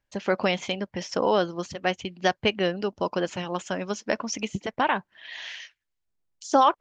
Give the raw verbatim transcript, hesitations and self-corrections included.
você for conhecendo pessoas, você vai se desapegando um pouco dessa relação e você vai conseguir se separar. Só